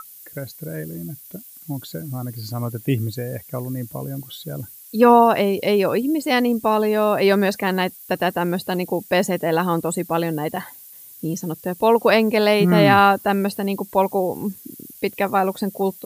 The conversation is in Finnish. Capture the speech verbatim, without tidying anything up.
Crest Trailiin, että onko se, ainakin sä sanoit, että ihmisiä ei ehkä ollut niin paljon kuin siellä. Joo, ei, ei ole ihmisiä niin paljon, ei ole myöskään näitä, tätä tämmöistä, niin kuin P C T:llähän on tosi paljon näitä niin sanottuja polkuenkeleitä mm. ja tämmöistä niin kuin polku pitkän vaelluksen kulttuuria.